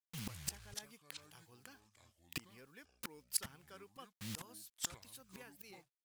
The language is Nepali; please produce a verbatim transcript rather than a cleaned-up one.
बच्चाका लागि खाता खोल्दा तिनीहरूले प्रोत्साहनका रूपमा दस प्रतिशत ब्याज दिए।